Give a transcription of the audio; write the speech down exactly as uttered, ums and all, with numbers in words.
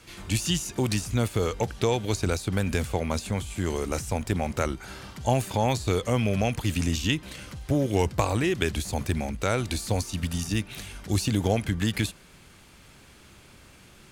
Du six au dix-neuf octobre, c'est la semaine d'information sur la santé mentale. En France, un moment privilégié pour parler ben, de santé mentale, de sensibiliser aussi le grand public